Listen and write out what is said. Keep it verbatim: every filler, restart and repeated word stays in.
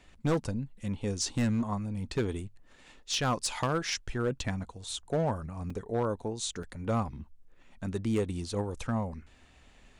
Milton, in his Hymn on the Nativity, shouts harsh puritanical scorn on the oracles stricken dumb, and the deities overthrown.